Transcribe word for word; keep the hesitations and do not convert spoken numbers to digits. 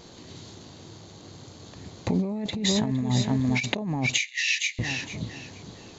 Поговори со мной, со мной, что молчишь?